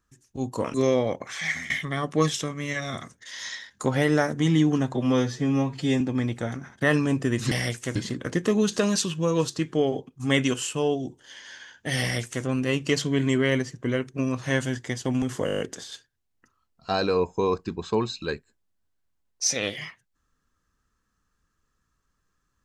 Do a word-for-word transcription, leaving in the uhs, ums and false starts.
Wukong. Go- Me ha puesto a mí a coger la mil y una, como decimos aquí en Dominicana. Realmente difícil. Eh, qué difícil. ¿A ti te gustan esos juegos tipo medio soul, eh, que donde hay que subir niveles y pelear con unos jefes que son muy fuertes? A los juegos tipo Souls-like. Sí.